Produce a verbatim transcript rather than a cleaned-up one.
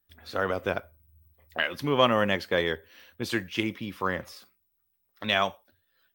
Sorry about that. All right, let's move on to our next guy here, Mister J P France. Now,